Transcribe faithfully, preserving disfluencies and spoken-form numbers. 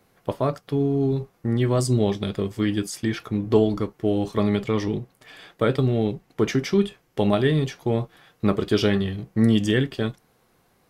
По факту невозможно, это выйдет слишком долго по хронометражу. Поэтому по чуть-чуть, помаленечку, на протяжении недельки